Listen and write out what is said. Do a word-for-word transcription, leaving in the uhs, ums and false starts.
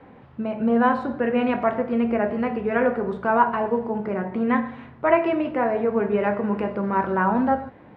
Me, me va súper bien y aparte tiene queratina, que yo era lo que buscaba, algo con queratina para que mi cabello volviera como que a tomar la onda.